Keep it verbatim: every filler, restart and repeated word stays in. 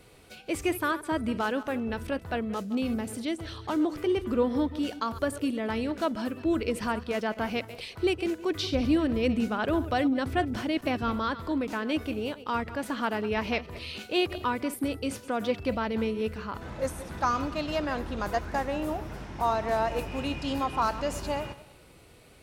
इसके साथ साथ दीवारों पर नफरत पर मबनी मैसेजेस और मुख्तलिफ ग्रोहों की आपस की लड़ाइयों का भरपूर इजहार किया जाता है। लेकिन कुछ शहरियों ने दीवारों पर नफरत भरे पैगामात को मिटाने के लिए आर्ट का सहारा लिया है। एक आर्टिस्ट ने इस प्रोजेक्ट के बारे में ये कहा, इस काम के लिए मैं उनकी मदद कर रही हूँ और एक पूरी टीम ऑफ आर्टिस्ट है।